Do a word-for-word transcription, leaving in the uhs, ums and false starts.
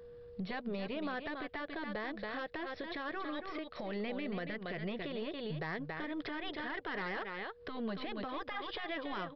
जब मेरे माता पिता का बैंक खाता सुचारू रूप से खोलने में मदद करने के लिए बैंक कर्मचारी घर पर आया तो मुझे बहुत आश्चर्य हुआ।